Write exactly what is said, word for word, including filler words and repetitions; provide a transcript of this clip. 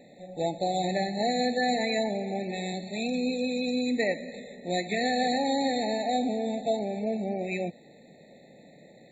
وقال هذا يوم عصيب وجاءه قومه